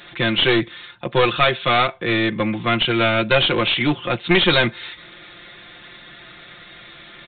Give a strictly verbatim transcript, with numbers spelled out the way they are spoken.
כאנשי הפועל חיפה, במובן של הדשא או השיוך העצמי שלהם,